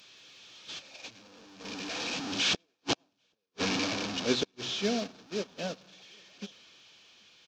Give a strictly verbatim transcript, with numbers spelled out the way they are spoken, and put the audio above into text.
Résolution, dire, bien.